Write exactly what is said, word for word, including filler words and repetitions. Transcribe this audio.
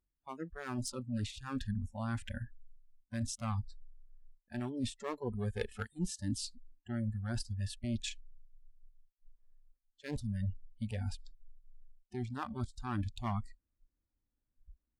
Father Brown suddenly shouted with laughter, then stopped, and only struggled with it for instants during the rest of his speech. "Gentlemen," he gasped, "there's not much time to talk.